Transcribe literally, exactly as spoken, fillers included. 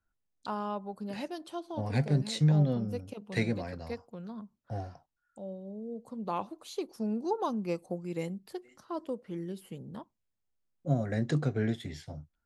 아, 뭐 그냥 해변 쳐서 어, 그렇게 해변 해, 어, 치면은 검색해 보는 되게 게 많이 나와. 좋겠구나. 어, 어, 그럼 나 혹시 궁금한 게 거기 렌트카도 빌릴 수 있나? 어, 렌트카 빌릴 수 있어.